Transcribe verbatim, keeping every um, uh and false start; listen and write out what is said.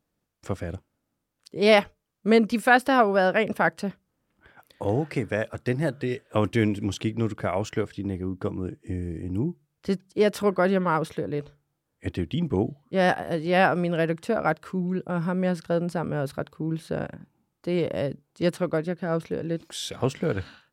forfatter. Ja, men de første har jo været ren fakta. Okay, hvad? Og den her, det, og det er måske ikke noget, du kan afsløre, fordi den ikke er udkommet øh, endnu? Det, jeg tror godt, jeg må afsløre lidt. Ja, det er jo din bog. Ja, ja, og min redaktør er ret cool, og ham, jeg har skrevet den sammen med, er også ret cool, så det er, jeg tror godt, jeg kan afsløre lidt. Så afslør det.